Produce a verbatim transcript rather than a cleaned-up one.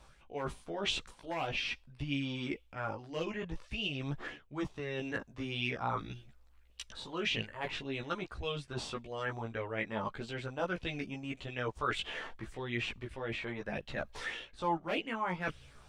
or force flush the uh, loaded theme within the um, solution. Actually, and let me close this Sublime window right now, because there's another thing that you need to know first before you sh before I show you that tip. So right now I have